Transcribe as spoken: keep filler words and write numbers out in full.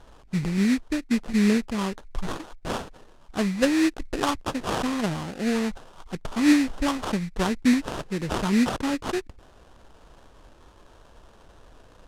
believe that you can make out perhaps a vague blotch of shadow or a tiny flash of brightness where the sun strikes it?